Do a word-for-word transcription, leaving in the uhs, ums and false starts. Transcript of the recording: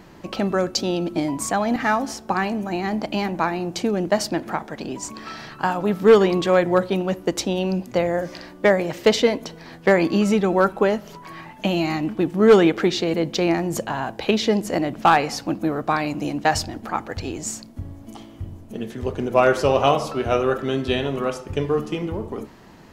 The Kimbrough team in selling a house, buying land, and buying two investment properties. Uh, we've really enjoyed working with the team. They're very efficient, very easy to work with, and we've really appreciated Jan's uh, patience and advice when we were buying the investment properties. And if you're looking to buy or sell a house, we highly recommend Jan and the rest of the Kimbrough team to work with.